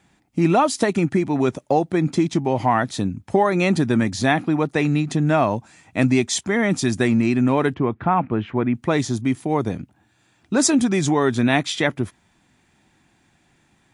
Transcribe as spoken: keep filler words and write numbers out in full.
He loves taking people with open, teachable hearts and pouring into them exactly what they need to know and the experiences they need in order to accomplish what He places before them. Listen to these words in Acts chapter